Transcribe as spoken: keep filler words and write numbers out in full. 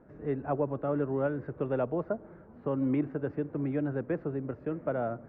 El agua potable rural en el sector de La Poza son mil setecientos millones de pesos de inversión para